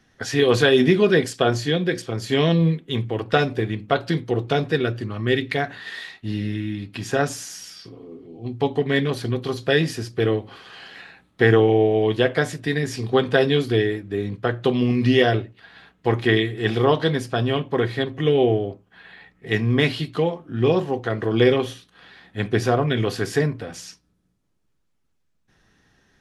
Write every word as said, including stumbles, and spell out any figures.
Sí, o sea, y digo de expansión, de expansión importante, de impacto importante en Latinoamérica y quizás uh, un poco menos en otros países, pero, pero ya casi tiene cincuenta años de, de impacto mundial, porque el rock en español, por ejemplo, en México, los rock and rolleros empezaron en los sesentas.